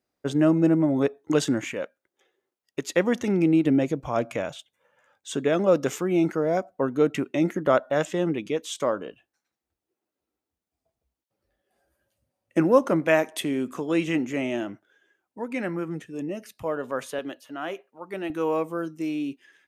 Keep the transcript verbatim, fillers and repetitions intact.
There's no minimum li- listenership. It's everything you need to make a podcast. So download the free Anchor app or go to anchor dot f m to get started. And welcome back to Collegiate Jam. We're going to move into the next part of our segment tonight. We're going to go over the